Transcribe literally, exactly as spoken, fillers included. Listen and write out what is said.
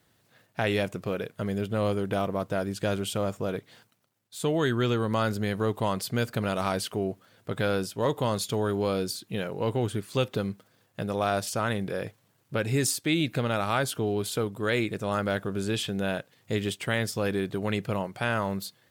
how you have to put it. I mean, there's no other doubt about that. These guys are so athletic. Story really reminds me of Roquan Smith coming out of high school, because Roquan's story was, you know, of course we flipped him in the last signing day, but his speed coming out of high school was so great at the linebacker position that it just translated to when he put on pounds,